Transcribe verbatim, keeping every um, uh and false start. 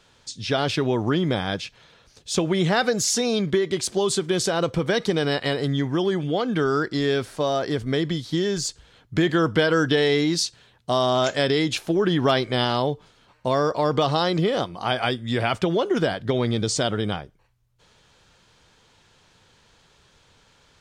Joshua rematch. So we haven't seen big explosiveness out of Povetkin, and, and, and you really wonder if uh, if maybe his bigger, better days uh, at age forty right now are are behind him. I, I you have to wonder that going into Saturday night.